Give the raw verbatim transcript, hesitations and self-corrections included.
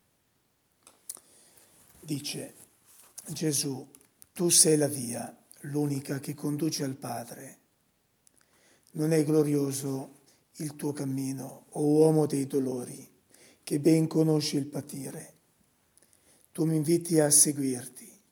Dice Gesù: tu sei la via, l'unica che conduce al Padre. Non è glorioso il tuo cammino, o uomo dei dolori, che ben conosci il patire. Tu mi inviti a seguirti,